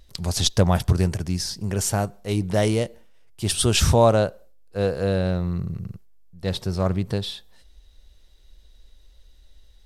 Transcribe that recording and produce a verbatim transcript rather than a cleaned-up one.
vocês estão mais por dentro disso. Engraçado a ideia que as pessoas fora uh, uh, destas órbitas